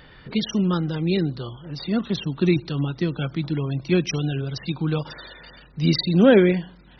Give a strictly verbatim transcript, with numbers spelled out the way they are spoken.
que es un mandamiento. El Señor Jesucristo, Mateo capítulo veintiocho, en el versículo diecinueve,